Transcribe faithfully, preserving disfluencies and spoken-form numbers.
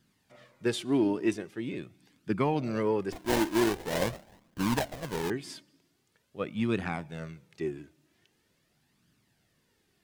this rule isn't for you. The golden rule, this great rule says, do to others what you would have them do